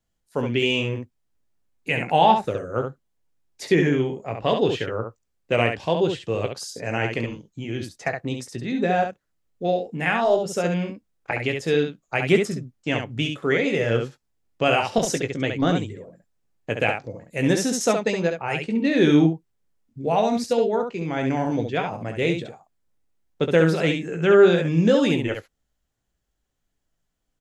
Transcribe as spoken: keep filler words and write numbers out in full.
from being an author to a publisher, that I publish books and I can use techniques to do that. Well, now all of a sudden I get to, I get to, you know, be creative, but I also get to make money doing it at that point. And this is something that I can do while I'm still working my normal job, my day job. But there's a, there are a million different